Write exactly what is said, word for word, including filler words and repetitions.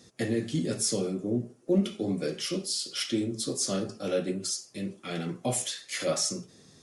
Energieerzeugung und Umweltschutz stehen zurzeit allerdings in einem oft krassen